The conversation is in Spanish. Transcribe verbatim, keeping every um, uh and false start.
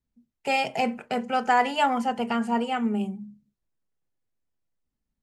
que e- explotarían, o sea, te cansarían menos.